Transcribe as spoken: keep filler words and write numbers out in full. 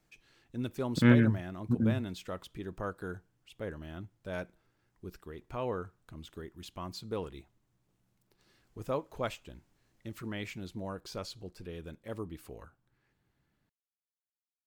In the film Spider-Man, mm-hmm. Uncle Ben instructs Peter Parker, Spider-Man, that with great power comes great responsibility. Without question, information is more accessible today than ever before.